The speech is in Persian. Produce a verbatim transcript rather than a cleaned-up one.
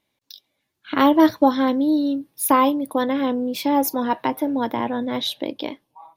هر وقت با همیم سعی میکنه همیشه از محبت مادرانش بگه